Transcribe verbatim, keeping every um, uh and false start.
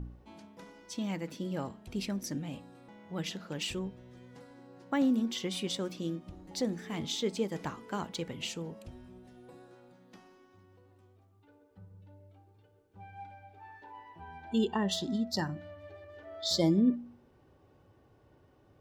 亲爱的听友弟兄姊妹，我是何叔，欢迎您持续收听《震撼世界的祷告》这本书。第二十一章，神